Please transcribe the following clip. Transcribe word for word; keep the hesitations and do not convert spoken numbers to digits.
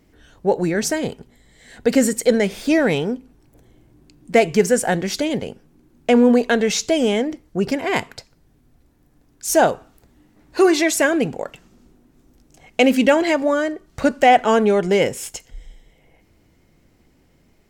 what we are saying, because it's in the hearing that gives us understanding. And when we understand, we can act. So, who is your sounding board? And if you don't have one, put that on your list.